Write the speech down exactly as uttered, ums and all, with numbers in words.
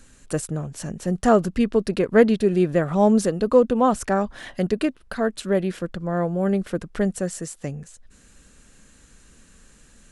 this nonsense and tell the people to get ready to leave their homes and to go to Moscow and to get carts ready for tomorrow morning for the princess's things.